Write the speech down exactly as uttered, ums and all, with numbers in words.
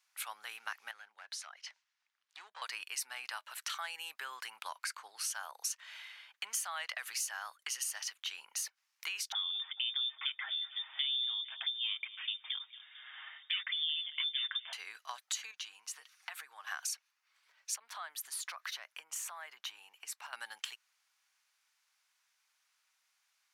from the Macmillan website. Your body is made up of tiny building blocks called cells. Inside every cell is a set of genes. These two are two genes that everyone has. Sometimes the structure inside a gene is permanently